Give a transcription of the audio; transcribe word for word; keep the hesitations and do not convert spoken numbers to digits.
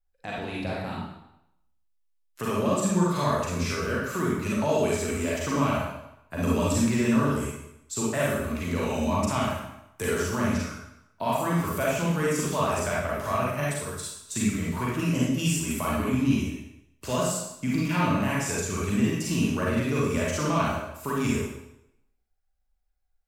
Apple dot com. For the ones who work hard to ensure their crew can always go the extra mile, and the ones who get in early so everyone can go home on time, there's Grainger, offering professional-grade supplies backed by product experts so you can quickly and easily find what you need. Plus, you can count on access to a committed team ready to go the extra mile for you.